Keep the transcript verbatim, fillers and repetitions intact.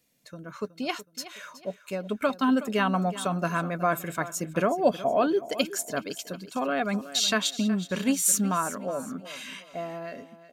etthundrasjuttioett. Och då pratar han lite grann om också om det här med varför det faktiskt är bra att ha lite extra vikt. Och det talar även Kerstin Brismar om. Eh,